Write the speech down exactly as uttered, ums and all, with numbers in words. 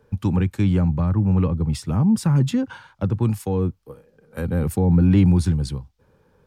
untuk mereka yang baru memeluk agama Islam sahaja ataupun for uh, for Malay Muslim as well?